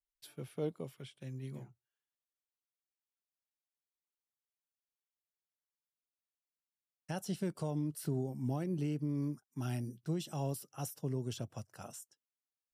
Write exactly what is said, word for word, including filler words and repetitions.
für Völkerverständigung. Ja. Herzlich willkommen zu Moin Leben, mein durchaus astrologischer Podcast.